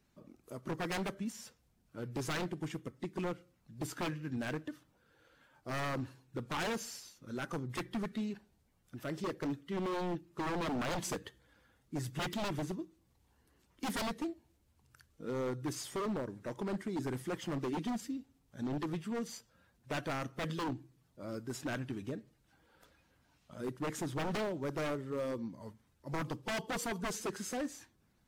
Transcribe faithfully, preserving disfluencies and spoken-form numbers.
a propaganda piece uh, designed to push a particular discredited narrative. Um, the bias, a lack of objectivity, and frankly a continuing corona mindset is blatantly visible. If anything, uh, this film or documentary is a reflection of the agency and individuals that are peddling uh, this narrative again. Uh, it makes us wonder whether um, about the purpose of this exercise,